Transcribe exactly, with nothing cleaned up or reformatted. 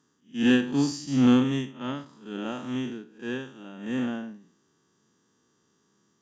Il est aussi nommé prince de l'armée de terre la même année.